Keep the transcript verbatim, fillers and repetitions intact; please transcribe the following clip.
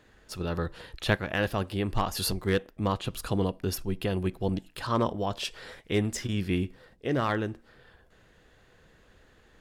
So whatever, check out N F L Game Pass. There's some great matchups coming up this weekend, week one, that you cannot watch in T V in Ireland.